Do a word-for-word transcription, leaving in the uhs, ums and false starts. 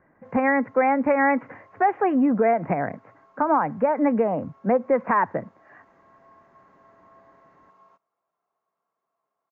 Parents, grandparents, especially you grandparents. Come on, get in the game. Make this happen.